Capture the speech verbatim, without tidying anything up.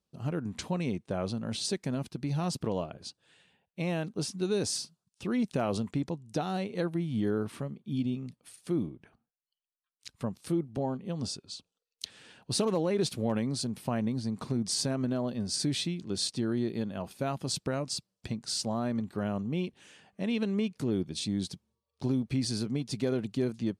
one hundred twenty-eight thousand are sick enough to be hospitalized. And listen to this, three thousand people die every year from eating food, from foodborne illnesses. Well, some of the latest warnings and findings include salmonella in sushi, listeria in alfalfa sprouts, pink slime in ground meat, and even meat glue that's used to glue pieces of meat together to give the